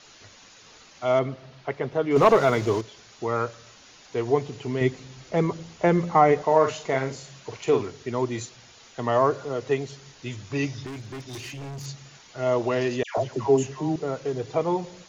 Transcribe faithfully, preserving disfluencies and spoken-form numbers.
Um, I can tell you another anecdote where they wanted to make M I R scans of children. You know, these M I R uh, things, these big, big, big machines uh, where you have to go through uh, in a tunnel